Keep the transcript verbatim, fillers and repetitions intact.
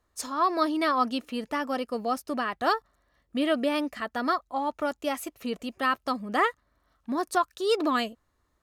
छ महिनाअघि फिर्ता गरेको वस्तुबाट मेरो ब्याङ्क खातामा अप्रत्याशित फिर्ती प्राप्त हुँदा म चकित भएँ।